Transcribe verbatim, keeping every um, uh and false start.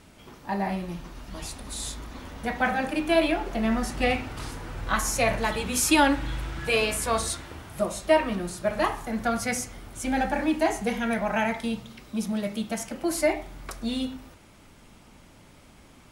a la n más dos. De acuerdo al criterio, tenemos que hacer la división de esos dos términos, ¿verdad? Entonces, si me lo permites, déjame borrar aquí mis muletitas que puse y